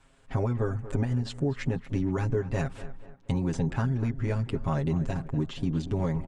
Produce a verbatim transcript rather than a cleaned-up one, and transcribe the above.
However, the man is fortunately rather deaf, and he was entirely preoccupied in that which he was doing.